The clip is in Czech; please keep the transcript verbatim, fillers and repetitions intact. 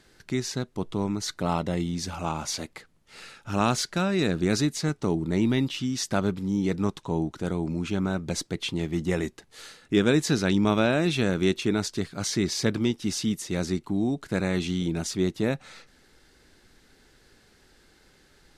Ky se potom skládají z hlásek. Hláska je v jazyce tou nejmenší stavební jednotkou, kterou můžeme bezpečně vydělit. Je velice zajímavé, že většina z těch asi sedmi tisíc jazyků, které žijí na světě,